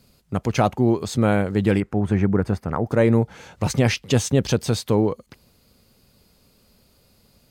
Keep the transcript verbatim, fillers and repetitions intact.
Na počátku jsme věděli pouze, že bude cesta na Ukrajinu. Vlastně až těsně před cestou